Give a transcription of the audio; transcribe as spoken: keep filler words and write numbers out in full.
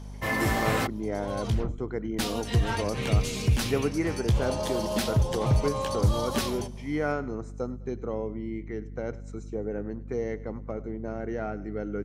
Quindi è molto carino come cosa. Devo dire per esempio rispetto a questa nuova trilogia, nonostante trovi che il terzo sia veramente campato in aria a livello